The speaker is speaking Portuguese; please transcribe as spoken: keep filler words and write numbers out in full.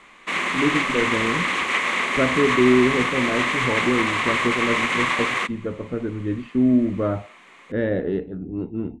muito desenho para poder retomar esse hobby aí, que é uma coisa mais introspectiva para fazer no dia de chuva, é, é,